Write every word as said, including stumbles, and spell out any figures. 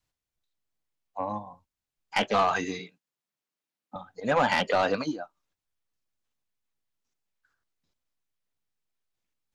Ồ, hạ trò thì ờ, vậy nếu mà hạ trò thì mấy giờ?